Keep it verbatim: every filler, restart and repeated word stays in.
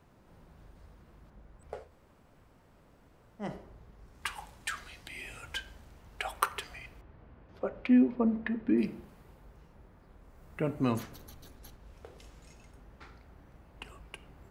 Hmm. Talk to me, Beard. Talk to me. What do you want to be? Don't move.